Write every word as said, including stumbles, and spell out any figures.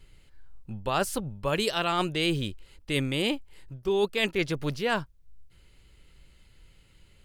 बस्स बड़ी आरामदेह् ही ते में दो घैंटें च पुज्जेआ।